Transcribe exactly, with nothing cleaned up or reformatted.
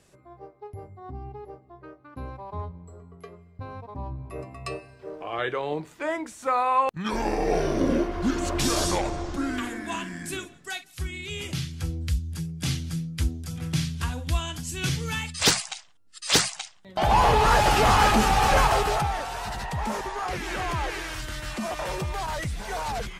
I don't think so. No, this cannot be. I want to break free. I want to break. Oh my God! Oh my God! Oh my God!